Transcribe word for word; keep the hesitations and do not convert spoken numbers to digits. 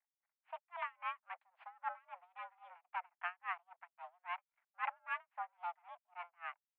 சிக்கலான மற்றும் சோகமான வேடங்களை நடித்ததற்காக அறியப்பட்ட இவர் மர்மமான சூழ்நிலைகளில் இறந்தார்.